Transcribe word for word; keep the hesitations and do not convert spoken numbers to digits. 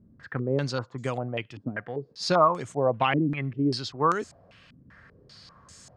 commands us to go and make disciples. So if we're abiding in Jesus' word,